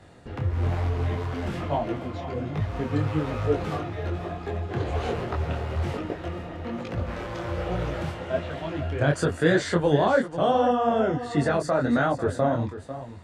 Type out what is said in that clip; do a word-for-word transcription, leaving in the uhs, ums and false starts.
That's a fish of a lifetime. She's outside the mouth or something.